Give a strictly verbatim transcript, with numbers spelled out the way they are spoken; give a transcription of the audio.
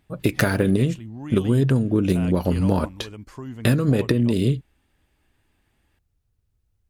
I kare ni luwedo nguling wagon mod. Eno mete ni